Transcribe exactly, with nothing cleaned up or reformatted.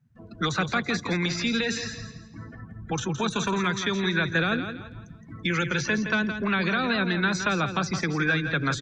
Los ataques con misiles, por supuesto, son una acción unilateral y representan una grave amenaza a la paz y seguridad internacional.